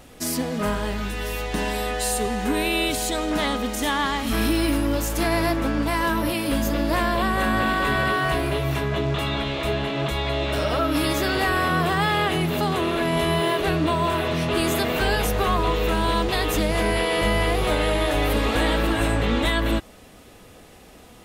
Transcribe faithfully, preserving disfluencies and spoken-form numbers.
Alive, so we shall never die. He was dead, but now he's alive. Oh, he's alive forevermore. He's the firstborn from the dead. Forever and ever.